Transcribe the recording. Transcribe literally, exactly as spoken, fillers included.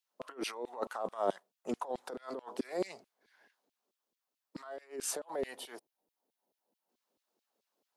o jogo acaba encontrando alguém, mas realmente